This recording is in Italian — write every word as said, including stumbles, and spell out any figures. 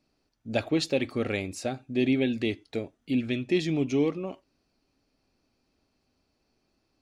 Da questa ricorrenza deriva il detto "il ventesimo giorno